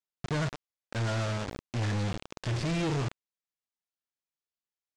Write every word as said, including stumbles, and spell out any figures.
يعني كثير